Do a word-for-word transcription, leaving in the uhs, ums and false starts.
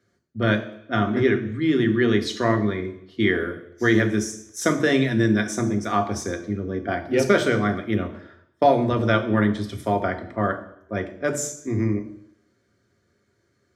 But um, you get it really, really strongly here, where you have this something, and then that something's opposite, you know, laid back. Yep. Especially a line like, you know, fall in love without warning just to fall back apart. Like, that's... Mm-hmm.